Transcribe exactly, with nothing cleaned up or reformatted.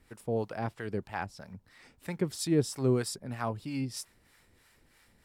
fold after their passing. Think of C S Lewis and how he